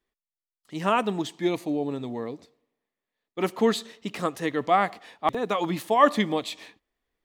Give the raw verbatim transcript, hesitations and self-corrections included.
He had the most beautiful woman in the world. But of course, he can't take her back. That would be far too much